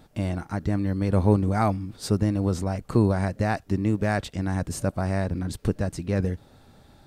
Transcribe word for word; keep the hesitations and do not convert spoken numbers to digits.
and I damn near made a whole new album. So then it was like, cool, I had that, the new batch, and I had the stuff I had, and I just put that together.